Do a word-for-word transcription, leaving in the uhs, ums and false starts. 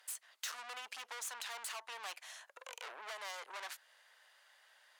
too many people sometimes helping, like when a when a